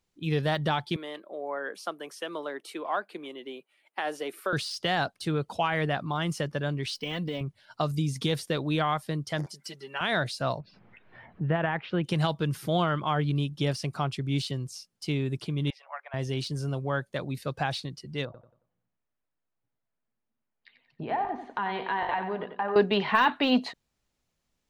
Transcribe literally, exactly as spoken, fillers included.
either that document or something similar to our community as a first step to acquire that mindset, that understanding of these gifts that we are often tempted to deny ourselves, that actually can help inform our unique gifts and contributions to the communities and organizations and the work that we feel passionate to do. Yes, I, I, I would I would be happy to